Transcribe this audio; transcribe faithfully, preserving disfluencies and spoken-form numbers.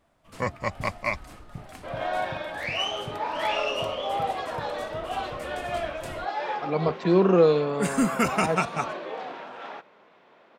لما الطيور آه، عاشت